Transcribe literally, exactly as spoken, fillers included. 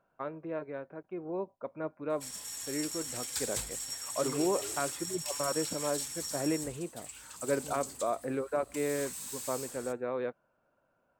ध्यान दिया गया था कि वो अपना पूरा शरीर को ढक के रखें और वो एक्चुअली हमारे समाज में पहले नहीं था। अगर आप अ, एलोरा के गुफ़ा में चला जाओ या